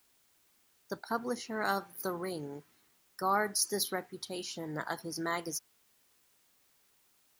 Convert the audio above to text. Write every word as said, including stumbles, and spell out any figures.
The publisher of "The Ring" guards this reputation of his magazine.